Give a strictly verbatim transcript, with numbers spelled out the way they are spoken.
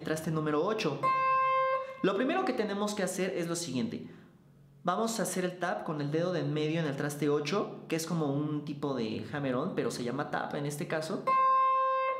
traste número ocho. Lo primero que tenemos que hacer es lo siguiente. Vamos a hacer el tap con el dedo de en medio en el traste ocho, que es como un tipo de hammer-on, pero se llama tap en este caso.